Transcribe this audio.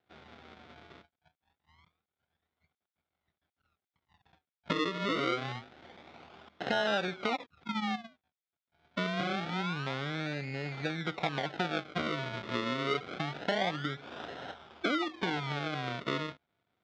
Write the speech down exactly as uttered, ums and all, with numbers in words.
Cara, então... humanos ainda começam a fazer, assim, sabe?